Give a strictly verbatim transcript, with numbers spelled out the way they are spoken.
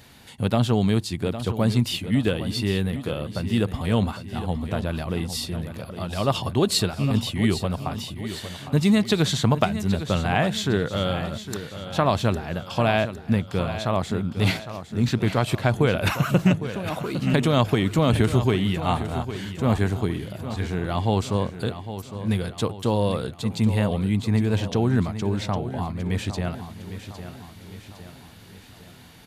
因为当时我们有几个比较关心体育的一些那个本地的朋友嘛，然后我们大家聊了一期那个啊，聊了好多期了，跟体育有关的话题。那今天这个是什么板子呢？本来是呃沙老师要来的，后来那个沙老师临临时被抓去开会了，重要会议，开重要会议，重要学术会议啊，重要学术会议，就是然后说，哎，那个周周今今天我们今天约的是周日嘛，周日上午啊，没没时间了，没时间了。